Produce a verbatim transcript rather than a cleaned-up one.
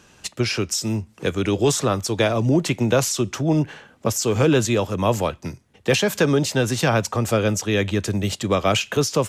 beschützen. Er würde Russland sogar ermutigen, das zu tun, was zur Hölle sie auch immer wollten. Der Chef der Münchner Sicherheitskonferenz reagierte nicht überrascht. Christoph